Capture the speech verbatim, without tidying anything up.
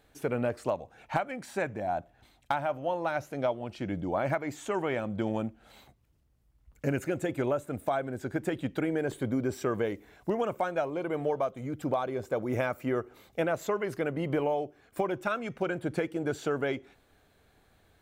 to the next level. Having said that, I have one last thing I want you to do. I have a survey I'm doing, and it's going to take you less than five minutes. It could take you three minutes to do this survey. We want to find out a little bit more about the YouTube audience that we have here, and that survey is going to be below. For the time you put into taking this survey,